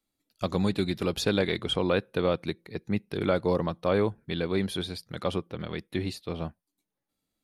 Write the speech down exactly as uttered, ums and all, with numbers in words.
Aga muidugi tuleb selle käigus olla ettevaatlik, et mitte ülekoormata aju, mille võimsusest me kasutame vaid tühist osa.